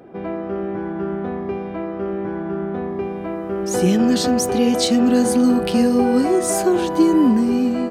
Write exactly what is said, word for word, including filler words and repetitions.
Всем нашим встречам разлуки, увы, суждены.